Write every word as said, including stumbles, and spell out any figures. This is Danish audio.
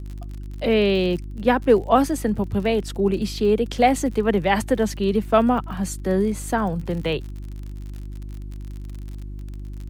Øh, jeg blev også sendt på privatskole i sjette klasse. Det var det værste, der skete for mig, og har stadig savn den dag.